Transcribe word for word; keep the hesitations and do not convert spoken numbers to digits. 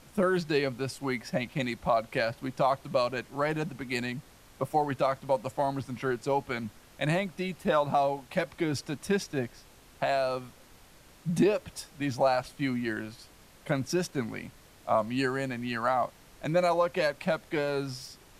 Thursday of this week's Hank Haney podcast. We talked about it right at the beginning before we talked about the Farmers Insurance Open. And Hank detailed how Koepka's statistics have dipped these last few years consistently, um, year in and year out. And then I look at Koepka's